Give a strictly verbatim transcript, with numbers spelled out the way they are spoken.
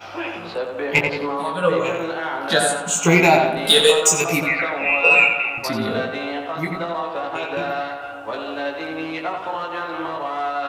And just straight up give it to the people to you. you